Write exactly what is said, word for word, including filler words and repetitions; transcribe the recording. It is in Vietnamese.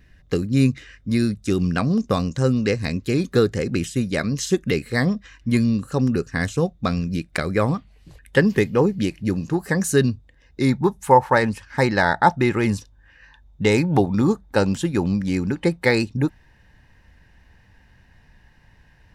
tự nhiên như chườm nóng toàn thân để hạn chế cơ thể bị suy giảm sức đề kháng, nhưng không được hạ sốt bằng việc cạo gió. Tránh tuyệt đối việc dùng thuốc kháng sinh, ibuprofen hay là aspirin. Để bù nước, cần sử dụng nhiều nước trái cây, nước